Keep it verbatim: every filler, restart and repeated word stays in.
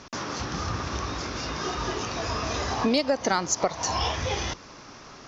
мегатранспорт.